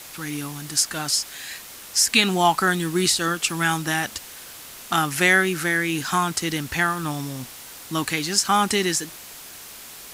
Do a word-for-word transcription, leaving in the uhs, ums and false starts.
Radio and discuss Skinwalker and your research around that uh, very, very haunted and paranormal location. Just haunted is